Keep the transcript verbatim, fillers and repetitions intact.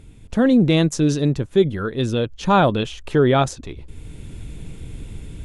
Turning dances into figure is a childish curiosity.